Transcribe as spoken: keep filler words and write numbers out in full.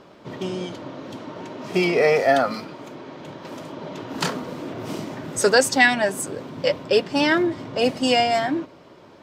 P P A M. So this town is A P A M? A P A M?